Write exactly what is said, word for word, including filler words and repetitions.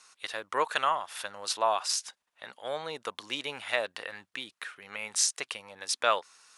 It had broken off and was lost, and only the bleeding head and beak remained sticking in his belt.